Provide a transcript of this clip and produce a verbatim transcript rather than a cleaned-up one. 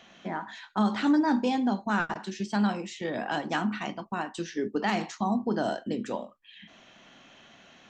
对呀，哦，他们那边的话，就是相当于是呃，阳台的话，就是不带窗户的那种